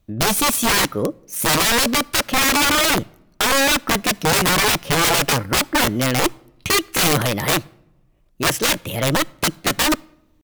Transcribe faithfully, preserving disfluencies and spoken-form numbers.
बीसीसीआईको सेवानिवृत्त खेलाडीहरूलाई अन्य क्रिकेट लिगहरूमा खेल्नबाट रोक्ने निर्णय ठिक चाहिँ होइन है। यसलाई धेरैमा टिप्पी